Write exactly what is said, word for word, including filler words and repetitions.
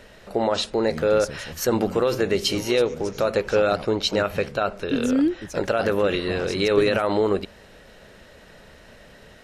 Cum aș spune că sunt bucuros de decizie, cu toate că atunci ne-a afectat. Mm-hmm. Într-adevăr, eu eram unul din